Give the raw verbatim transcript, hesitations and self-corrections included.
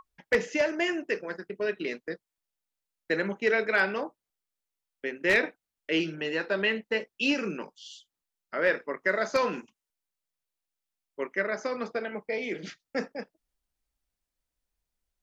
Especialmente con este tipo de clientes, tenemos que ir al grano, vender e inmediatamente irnos. A ver, ¿por qué razón? ¿Por qué razón nos tenemos que ir?